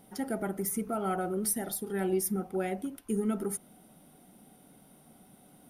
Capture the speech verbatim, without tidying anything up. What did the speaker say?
que participa alhora d'un cert surrealisme poètic i d'una profunda...